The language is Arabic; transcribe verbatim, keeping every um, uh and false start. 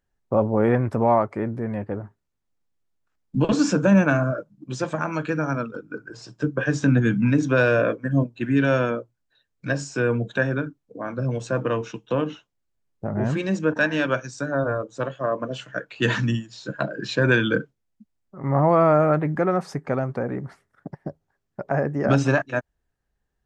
طب وايه انطباعك؟ ايه الدنيا كده؟ بص صدقني انا بصفه عامه كده على ال- ال- الستات بحس ان بالنسبه منهم كبيره ناس مجتهده وعندها مثابره وشطار. تمام. وفي نسبه تانية بحسها بصراحه ملهاش في حق يعني الش- الشهاده لله. ما هو الرجاله نفس الكلام تقريبا. عادي يعني. بس لا يعني